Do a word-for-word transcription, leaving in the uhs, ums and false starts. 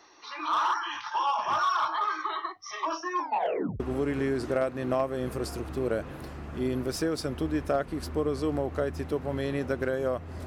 Govorili o izgradnji nove infrastrukture in vesel sem tudi takih sporazumov, kajti to pomeni, da grejo